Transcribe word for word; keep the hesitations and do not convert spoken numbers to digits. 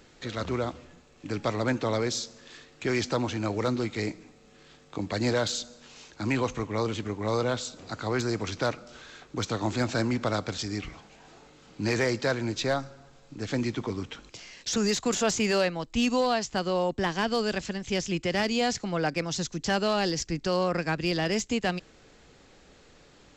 Legislatura del Parlamento Alavés que hoy estamos inaugurando y que, compañeras, amigos procuradores y procuradoras, acabáis de depositar vuestra confianza en mí para presidirlo. Nerea Aitaren etxea defendituko dut. Su discurso ha sido emotivo, ha estado plagado de referencias literarias, como la que hemos escuchado al escritor Gabriel Aresti, también